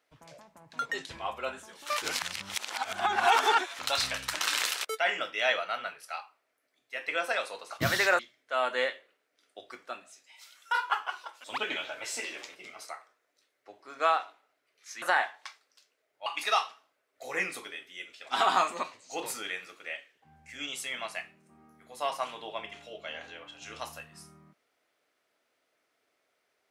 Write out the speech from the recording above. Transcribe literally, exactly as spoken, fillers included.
モテチも油ですよ。確かに。ふたりの出会いは何なんですか？言ってやってくださいよ、ソータさん。やめてください。ツイッターで送ったんですよね。その時のじゃあメッセージでも見てみますか。僕がツイッター、あ、見つけた。ご連続で ディーエム 来てます。ご通連続で。急にすみません。横澤さんの動画見てポーカーやり始めました。じゅうはっさいです。